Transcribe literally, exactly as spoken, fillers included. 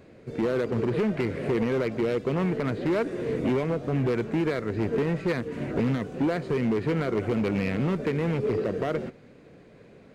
actividad de la construcción que genera la actividad económica en la ciudad y vamos a convertir a Resistencia en una plaza de inversión en la región del N E A. No tenemos que escapar